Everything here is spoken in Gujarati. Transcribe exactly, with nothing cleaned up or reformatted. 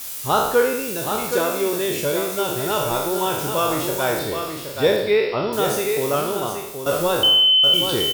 હાથકડીની નકલી ચાવીઓને શરીરના ઘણા ભાગોમાં છુપાવી શકાય છે, જેમ કે અનુનાસિક પોલાણોમાં અથવા છે।